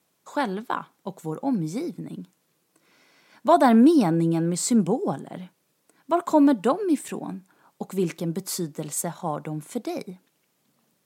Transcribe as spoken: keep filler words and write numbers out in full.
själva och vår omgivning. Vad är meningen med symboler? Var kommer de ifrån och vilken betydelse har de för dig?